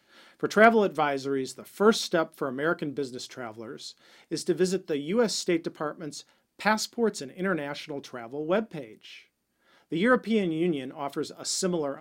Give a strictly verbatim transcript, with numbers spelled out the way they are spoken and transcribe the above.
For travel advisories, the first step for American business travelers is to visit the U S State Department's Passports and International Travel webpage. The European Union offers a similar